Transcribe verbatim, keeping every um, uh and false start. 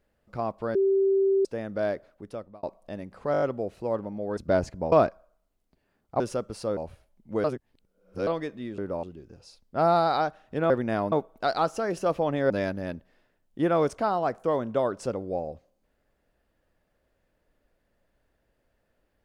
conference, stand back. We talk about an incredible Florida Memorial basketball. But I'll this episode off with I don't get to use it all to do this. Uh, I, you know, every now and then I, I say stuff on here and then, and you know, it's kind of like throwing darts at a wall.